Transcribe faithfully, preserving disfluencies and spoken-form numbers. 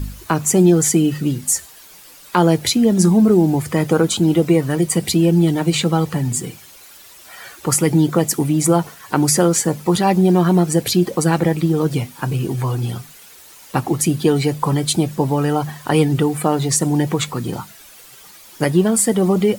a cenil si jich víc. Ale příjem z humrů mu v této roční době velice příjemně navyšoval penzi. Poslední klec uvízla a musel se pořádně nohama vzepřít o zábradlí lodě, aby ji uvolnil. Pak ucítil, že konečně povolila a jen doufal, že se mu nepoškodila. Zadíval se do vody